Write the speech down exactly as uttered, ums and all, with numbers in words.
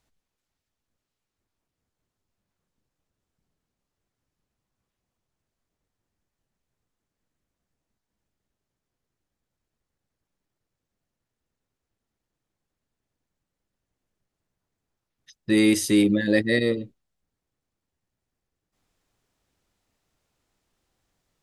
Sí, sí, me alejé.